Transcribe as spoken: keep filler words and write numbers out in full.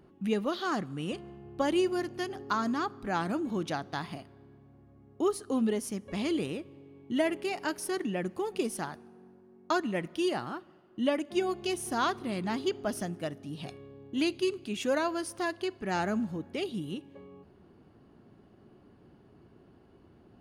व्यवहार में परिवर्तन आना प्रारंभ हो जाता है। उस उम्र से पहले लड़के अक्सर लड़कों के साथ और लड़कियां लड़कियों के साथ रहना ही पसंद करती है, लेकिन किशोरावस्था के प्रारंभ होते ही